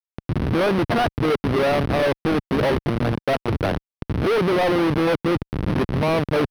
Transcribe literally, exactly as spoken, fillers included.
The only track there is around our forty ultimate back. All the other resources, the command post